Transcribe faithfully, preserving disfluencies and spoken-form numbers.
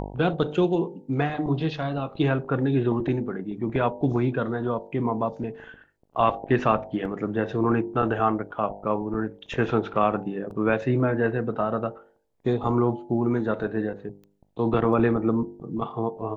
यार बच्चों को, मैं मुझे शायद आपकी हेल्प करने की जरूरत ही नहीं पड़ेगी, क्योंकि आपको वही करना है जो आपके माँ बाप ने आपके साथ किया। मतलब जैसे उन्होंने इतना ध्यान रखा आपका, उन्होंने अच्छे संस्कार दिए। अब वैसे ही मैं जैसे बता रहा था कि हम लोग स्कूल में जाते थे जैसे, तो घर वाले मतलब